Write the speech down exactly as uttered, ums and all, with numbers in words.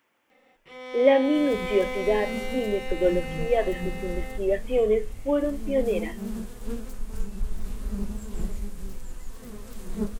La minuciosidad y metodología de sus investigaciones fueron pioneras.